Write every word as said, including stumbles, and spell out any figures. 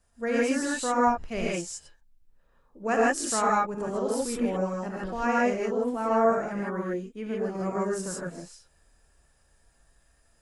Razor straw paste. Wet the straw with a little sweet oil and apply a little flour or emery evenly over the surface.